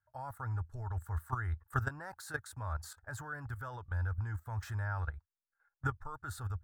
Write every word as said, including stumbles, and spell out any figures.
offering the portal for free for the next six months as we're in development of new functionality. The purpose of the